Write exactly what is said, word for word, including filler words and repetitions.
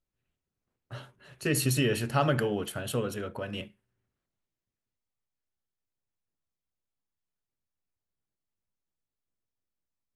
这其实也是他们给我传授的这个观念。